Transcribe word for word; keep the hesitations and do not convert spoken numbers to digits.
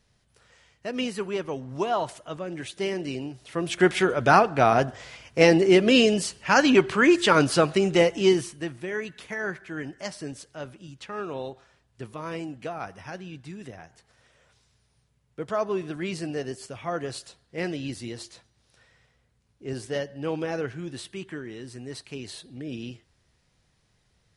That means that we have a wealth of understanding from Scripture about God. And it means, how do you preach on something that is the very character and essence of eternal, divine God? How do you do that? But probably the reason that it's the hardest and the easiest is that no matter who the speaker is, in this case me,